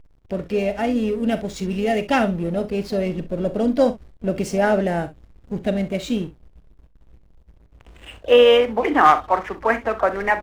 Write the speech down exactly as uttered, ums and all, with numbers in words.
porque hay una posibilidad de cambio, ¿no? Que eso es por lo pronto lo que se habla justamente allí. Eh, bueno, por supuesto, con una